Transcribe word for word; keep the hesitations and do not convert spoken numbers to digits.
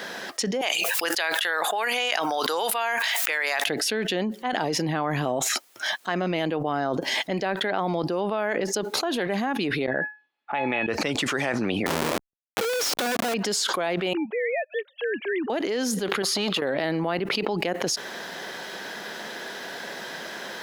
Today with Doctor Jorge Almodovar, bariatric surgeon at Eisenhower Health. I'm Amanda Wild, and Doctor Almodovar, it's a pleasure to have you here. Hi, Amanda. Thank you for having me here. Please start by describing bariatric surgery. What is the procedure, and why do people get this?